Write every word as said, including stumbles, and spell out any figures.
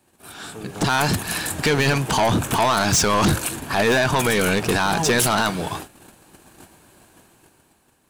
他跟别人跑跑马的时候，还在后面有人给他肩上按摩。